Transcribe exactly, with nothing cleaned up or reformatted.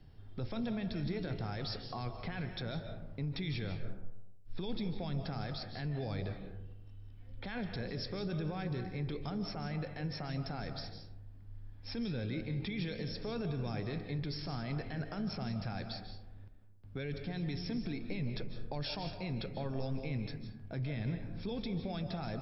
The fundamental data types are character, integer, floating point types and void. Character is further divided into unsigned and signed types. Similarly, integer is further divided into signed and unsigned types, where it can be simply int or short int or long int. Again, floating point types